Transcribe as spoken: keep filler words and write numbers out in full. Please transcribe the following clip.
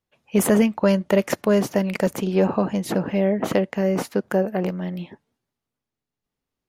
Esta se encuentra expuesta en el Castillo Hohenzollern cerca de Stuttgart, Alemania.